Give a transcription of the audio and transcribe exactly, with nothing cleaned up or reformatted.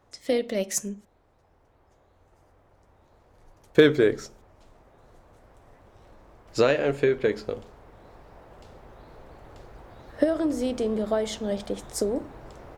Felplexen. Felplex. Sei ein Felplexer. Hören Sie den Geräuschen richtig zu?